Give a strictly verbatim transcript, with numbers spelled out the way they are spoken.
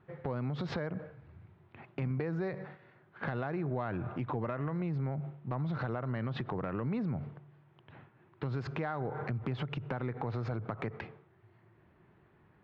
podemos hacer, en vez de jalar igual y cobrar lo mismo, vamos a jalar menos y cobrar lo mismo. Entonces, ¿qué hago? Empiezo a quitarle cosas al paquete.